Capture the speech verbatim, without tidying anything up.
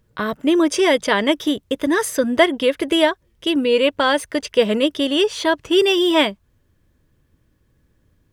आपने मुझे अचानक ही इतना सुंदर गिफ्ट दिया कि मेरे पास कुछ कहने के लिए शब्द ही नहीं हैं।